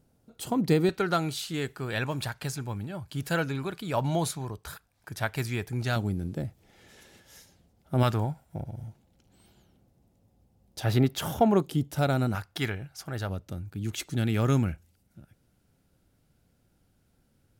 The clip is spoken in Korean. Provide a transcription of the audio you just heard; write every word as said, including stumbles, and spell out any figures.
처음 데뷔했던 당시에 그 앨범 자켓을 보면요. 기타를 들고 이렇게 옆모습으로 탁 그 자켓 위에 등장하고 있는데 아마도 어, 자신이 처음으로 기타라는 악기를 손에 잡았던 그 육십구 년의 여름을